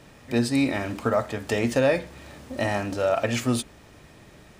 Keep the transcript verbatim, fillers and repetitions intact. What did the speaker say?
Busy and productive day today, and uh, I just was